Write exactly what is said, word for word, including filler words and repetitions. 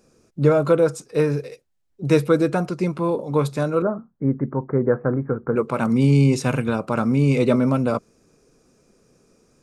Yo me acuerdo, es- es- después de tanto tiempo gosteándola, y tipo que ella se alisó el pelo para mí, se arreglaba para mí, ella me mandaba